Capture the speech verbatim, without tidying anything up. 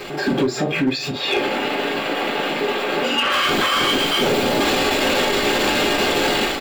de Sainte-Lucie.